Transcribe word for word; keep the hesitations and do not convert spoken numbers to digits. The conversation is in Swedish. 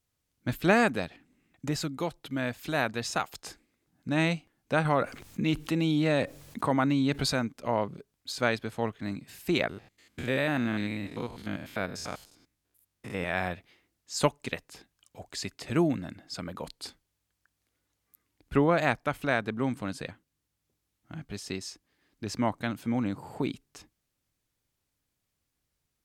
Med fläder. Det är så gott med flädersaft. Nej, där har nittionio komma nio procent av Sveriges befolkning fel. Det är gott med flädersaft. Det är sockret och citronen som är gott. Prova att äta fläderblom får ni se. Ja, precis. Det smakar förmodligen skit.